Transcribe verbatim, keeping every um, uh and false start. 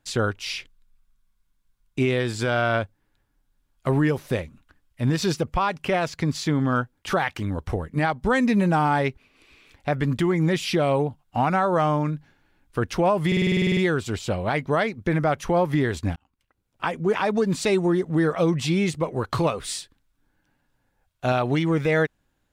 search is uh, a real thing. And this is the Podcast Consumer Tracking Report. Now, Brendan and I have been doing this show on our own for twelve years or so, right? right? Been about twelve years now. I, we, I wouldn't say we're, we're O Gs, but we're close. Uh, we were there